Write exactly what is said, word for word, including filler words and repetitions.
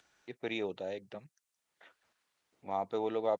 ये फ्री होता है एकदम। वहाँ पे वो लोग